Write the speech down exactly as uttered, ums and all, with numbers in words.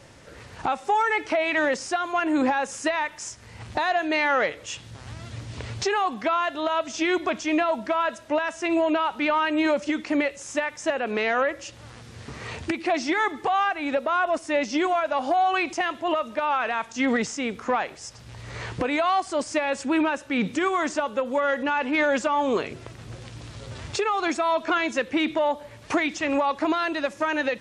A fornicator is someone who has sex at a marriage. Do you know God loves you, but you know God's blessing will not be on you if you commit sex at a marriage? Because your body, the Bible says, you are the holy temple of God after you receive Christ. But he also says we must be doers of the word, not hearers only. Do you know there's all kinds of people preaching, well, come on to the front of the